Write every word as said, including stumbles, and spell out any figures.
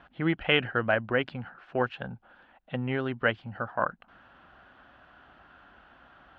He repaid her by breaking her fortune and nearly breaking her heart.